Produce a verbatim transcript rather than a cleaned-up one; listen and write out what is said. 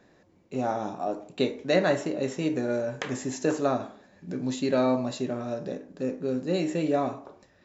ya okay then I say I say the the sisters lah the Mushira Mashira that that girl then he say ya